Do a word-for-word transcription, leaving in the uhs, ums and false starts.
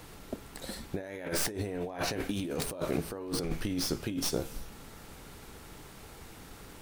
Now I gotta sit here and watch him eat a fucking frozen piece of pizza.